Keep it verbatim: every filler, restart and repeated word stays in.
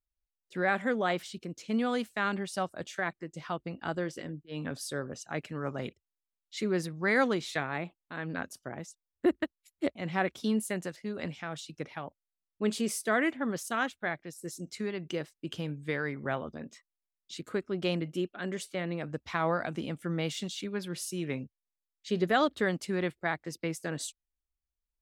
Throughout her life, she continually found herself attracted to helping others and being of service. I can relate. She was rarely shy, I'm not surprised, and had a keen sense of who and how she could help. When she started her massage practice, this intuitive gift became very relevant. She quickly gained a deep understanding of the power of the information she was receiving. She developed her intuitive practice based on a